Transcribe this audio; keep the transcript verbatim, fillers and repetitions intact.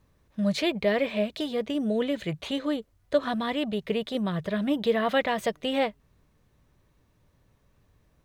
मुझे डर है कि यदि मूल्य वृद्धि हुई तो हमारी बिक्री की मात्रा में गिरावट आ सकती है।